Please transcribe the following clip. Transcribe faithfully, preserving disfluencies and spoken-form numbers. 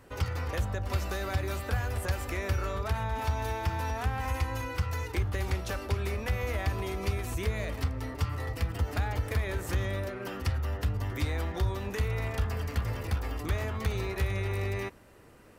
Este poste varios tranzas que robar y también chapulinean y mi cielo va a crecer bien bunde. Me miré.